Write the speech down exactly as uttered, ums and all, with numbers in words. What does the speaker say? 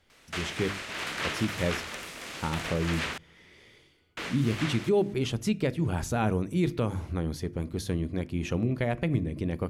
és két a cikkhez, hát ha így, így egy kicsit jobb, és a cikket Juhász Áron írta, nagyon szépen köszönjük neki is a munkáját, meg mindenkinek, aki